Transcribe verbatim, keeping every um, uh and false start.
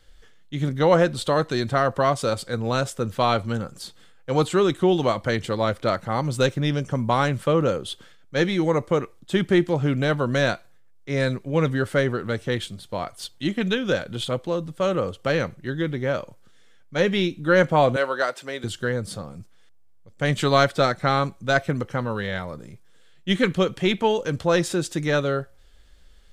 You can go ahead and start the entire process in less than five minutes. And what's really cool about paint your life dot com is they can even combine photos. Maybe you want to put two people who never met in one of your favorite vacation spots. You can do that. Just upload the photos. Bam, you're good to go. Maybe grandpa never got to meet his grandson. With paint your life dot com, that can become a reality. You can put people and places together